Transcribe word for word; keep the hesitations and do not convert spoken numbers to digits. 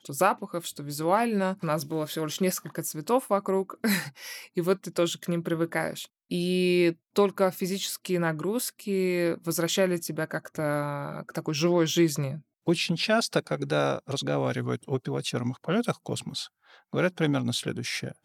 что запахов, что визуально. У нас было всего лишь несколько цветов вокруг, и вот ты тоже к ним привыкаешь. И только физические нагрузки возвращали тебя как-то к такой живой жизни. Очень часто, когда разговаривают о пилотируемых полетах в космос, говорят примерно следующее.